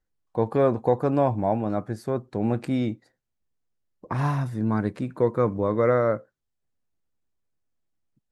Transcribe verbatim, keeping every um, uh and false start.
Coca, coca normal, mano. A pessoa toma que. Ave Maria, que coca boa. Agora,